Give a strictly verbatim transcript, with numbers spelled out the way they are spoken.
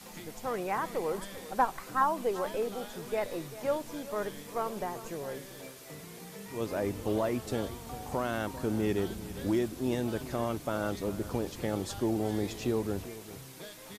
the attorney afterwards about how they were able to get a guilty verdict from that jury. It was a blatant crime committed within the confines of the Clinch County School on these children.